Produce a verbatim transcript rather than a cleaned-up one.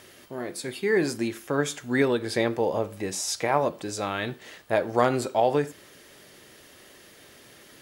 Alright, so here is the first real example of this scallop design that runs all the